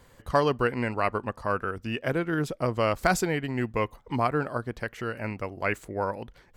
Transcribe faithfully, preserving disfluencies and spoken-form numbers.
Carla Britton and Robert McCarter, the editors of a fascinating new book, Modern Architecture and the Life World.